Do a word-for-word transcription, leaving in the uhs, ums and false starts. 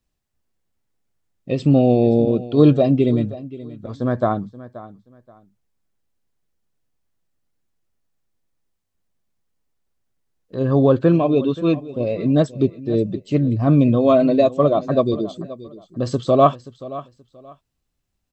اسمه اتناشر انجري مان، لو سمعت عنه. هو الفيلم ابيض واسود، فالناس بت بتشيل الهم ان هو انا ليه اتفرج على حاجه ابيض واسود. بس بصراحه